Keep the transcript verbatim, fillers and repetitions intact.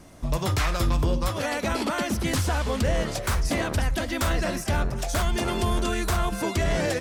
Bocada, bocada. Prega mais que sabonete. Se aperta demais, ela escapa. Some no mundo igual um foguete.